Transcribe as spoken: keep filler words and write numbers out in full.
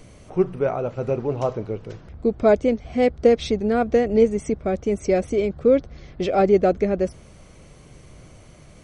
Kurd ve alakadar bun hatin kirtin. Ku partiyên hep tep şî di nav de nêzî sî partiyên siyasî ên Kurd ji aliyê dadgeha dest